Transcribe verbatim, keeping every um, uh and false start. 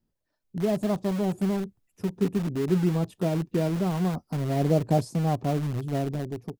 Diğer taraftan da Hoffenheim çok kötü gidiyordu. Bir maç galip geldi ama hani Werder karşısında ne yapar bilmiyoruz. Werder de çok